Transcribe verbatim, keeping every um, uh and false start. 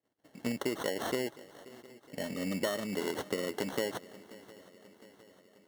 includes also, and on the bottom there is the consult